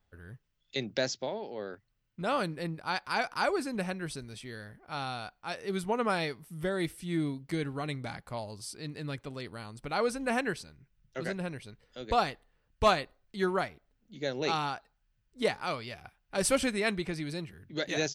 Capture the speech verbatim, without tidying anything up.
In best ball or no? And and I, I, I was into Henderson this year. Uh, I, it was one of my very few good running back calls in, in like the late rounds. But I was into Henderson. I was okay. into Henderson. Okay. But but you're right. You got late. Uh, yeah. Oh yeah. Especially at the end because he was injured. Right. Yeah. That's